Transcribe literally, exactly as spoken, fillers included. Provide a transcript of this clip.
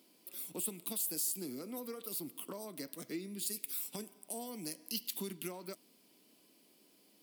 og som kaster snøen overalt, og som klager på høy musikk. Han aner ikke hvor bra det er.